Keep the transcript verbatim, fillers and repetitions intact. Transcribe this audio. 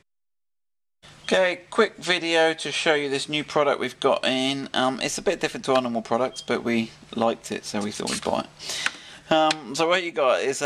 Okay, quick video to show you this new product we've got in. Um, it's a bit different to our normal products, but we liked it, so we thought we'd buy it. Um, so what you got is